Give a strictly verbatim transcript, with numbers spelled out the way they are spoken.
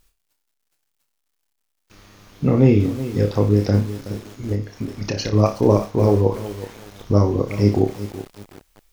No niin, jathan vielä tämän, mitä se la, la, laulo, laulo, ei kun